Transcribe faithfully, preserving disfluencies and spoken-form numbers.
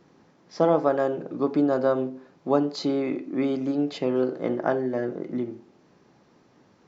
Saravanan Gopinathan Wan Chay Wei Ling Cheryl and Al Lim